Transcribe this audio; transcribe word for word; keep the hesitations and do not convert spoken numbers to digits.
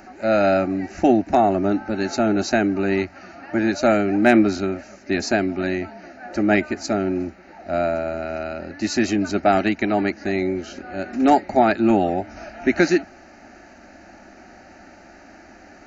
um, full Parliament, but its own Assembly, with its own members of the Assembly, to make its own uh, decisions about economic things, uh, not quite law, because it